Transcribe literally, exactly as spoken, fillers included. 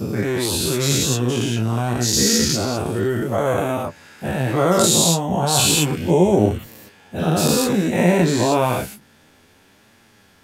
Oh, and life.